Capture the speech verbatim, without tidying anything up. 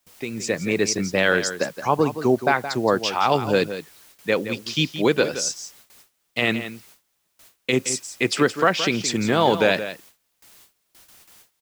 things that made us embarrassed that probably go back to our childhood that we keep with us. And it's it's refreshing to know that